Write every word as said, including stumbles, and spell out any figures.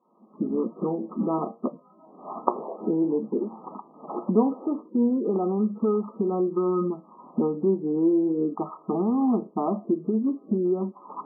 donc la et le B. Donc ceci est la même chose que l'album euh, bébé garçon, ça c'est bébé fille.